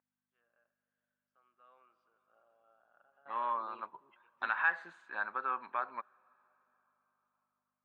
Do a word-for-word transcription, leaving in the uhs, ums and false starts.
اه انا ب... انا حاسس يعني بدل بعد ما